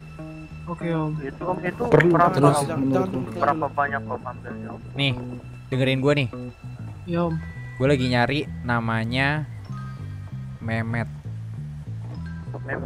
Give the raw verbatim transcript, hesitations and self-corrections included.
Oke om. Itu om itu berapa berapa banyak om ambilnya? Nih, dengerin gue nih. Iya om. Gue lagi nyari namanya Mehmet.